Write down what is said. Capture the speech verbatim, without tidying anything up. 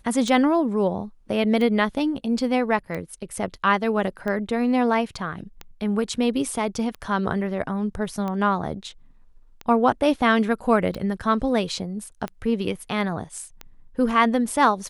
As a general rule, they admitted nothing into their records except either what occurred during their lifetime, and which may be said to have come under their own personal knowledge, or what they found recorded in the compilations of previous annalists, who had themselves